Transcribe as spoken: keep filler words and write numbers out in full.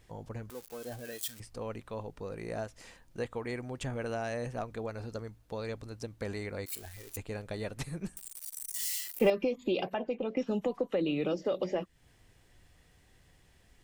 Como por ejemplo podrías ver hechos históricos o podrías descubrir muchas verdades, aunque bueno, eso también podría ponerte en peligro y que la gente quieran callarte. Creo que sí, aparte creo que es un poco peligroso, o sea,